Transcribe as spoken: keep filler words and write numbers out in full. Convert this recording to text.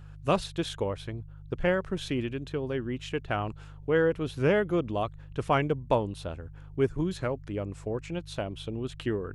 Thus discoursing, the pair proceeded until they reached a town where it was their good luck to find a bone setter, with whose help the unfortunate Samson was cured.